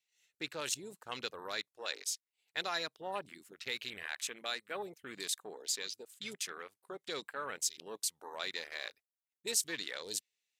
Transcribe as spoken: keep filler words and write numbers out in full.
because you've come to the right place, and I applaud you for taking action by going through this course as the future of cryptocurrency looks bright ahead. This video is